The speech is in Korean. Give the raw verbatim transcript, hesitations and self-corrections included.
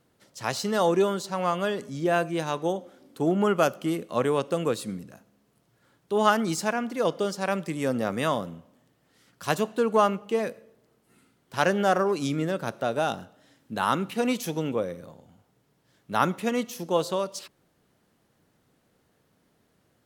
자신의 어려운 상황을 이야기하고 도움을 받기 어려웠던 것입니다. 또한 이 사람들이 어떤 사람들이었냐면 가족들과 함께 다른 나라로 이민을 갔다가 남편이 죽은 거예요. 남편이 죽어서